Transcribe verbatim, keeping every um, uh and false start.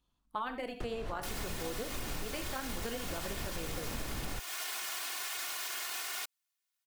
ஆண்டறிக்கையை வாசிக்கும் போது இதைத்தான் முதலில் கவனிக்க வேண்டும்.